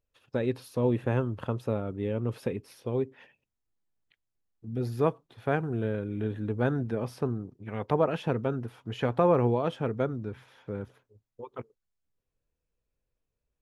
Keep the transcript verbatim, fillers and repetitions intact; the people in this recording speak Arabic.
في ساقية الصاوي، فاهم؟ خمسة بيغنوا في ساقية الصاوي. بالظبط، فاهم؟ ل- ل- لبند اصلا يعتبر اشهر بند في... مش يعتبر، هو اشهر بند في, في وطن.